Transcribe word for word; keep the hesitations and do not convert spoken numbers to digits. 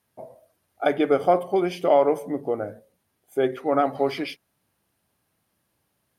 اگه بخواد خودش تعارف میکنه. فکر کنم خوشش